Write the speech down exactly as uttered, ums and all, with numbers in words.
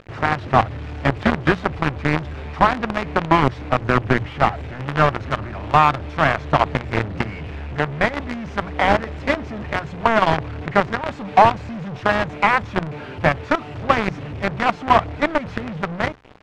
trash talk. And two disciplined teams trying to make the most of their big shots. And you know there's going to be a lot of trash talking indeed. There may be some added tension as well because there was some off-season transaction that took place, and guess what? It may change the make